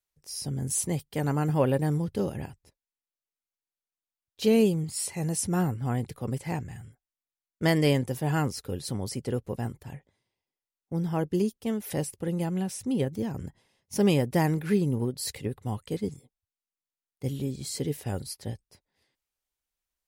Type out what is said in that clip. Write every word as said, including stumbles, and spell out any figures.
som en snäcka när man håller den mot örat. James, hennes man, har inte kommit hem än. Men det är inte för hans skull som hon sitter upp och väntar. Hon har blicken fäst på den gamla smedjan som är Dan Greenwoods krukmakeri. Det lyser i fönstret